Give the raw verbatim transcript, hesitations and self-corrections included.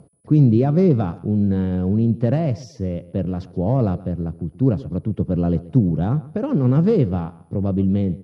Quindi aveva un, un interesse per la scuola, per la cultura, soprattutto per la lettura, però non aveva probabilmente